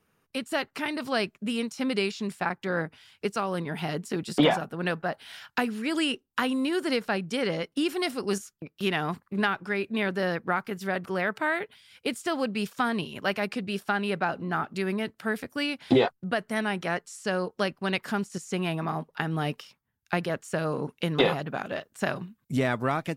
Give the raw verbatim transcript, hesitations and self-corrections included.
It's that kind of like the intimidation factor. It's all in your head, so it just goes yeah. out the window. But I really, I knew that if I did it, even if it was, you know, not great near the Rocket's Red Glare part, it still would be funny. Like I could be funny about not doing it perfectly. Yeah. But then I get so, like when it comes to singing, I'm all, I'm like, I get so in my yeah. head about it. So yeah, Rocket